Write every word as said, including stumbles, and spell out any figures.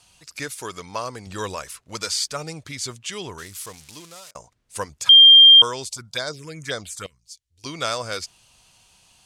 Gift for the mom in your life with a stunning piece of jewelry from Blue Nile. From tiny pearls to dazzling gemstones, Blue Nile has